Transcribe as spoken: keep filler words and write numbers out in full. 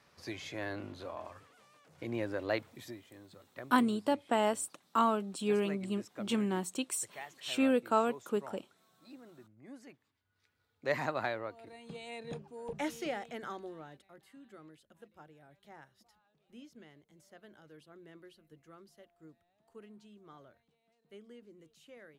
musicians or any other light musicians or temple Anita musicians, passed out during like gymnastics. She recovered so quickly. Even the music, they have a hierarchy. Essia and Amalraj are two drummers of the Pariyar caste. These men and seven others are members of the drum set group Kurinji Malar. They live in the Cherry